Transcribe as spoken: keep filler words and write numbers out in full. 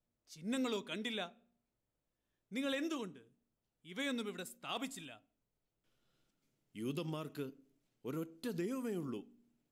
ചിഹ്നങ്ങളോ കണ്ടില്ല. നിങ്ങൾ എന്തുകൊണ്ട് ഇവയൊന്നും ഇവിടെ സ്ഥാപിച്ചില്ല? യൂതന്മാർക്ക് ഒരൊറ്റ ദൈവമേ ഉള്ളൂ.